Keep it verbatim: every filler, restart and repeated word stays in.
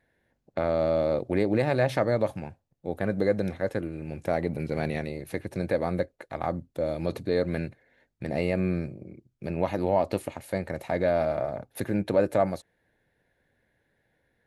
آه وليه- وليها لها شعبية ضخمة. وكانت بجد من الحاجات الممتعة جدا زمان، يعني فكرة ان انت يبقى عندك العاب مالتي بلاير من من ايام، من واحد وهو طفل حرفيا، كانت حاجة. فكرة ان انت تبقى قادر تلعب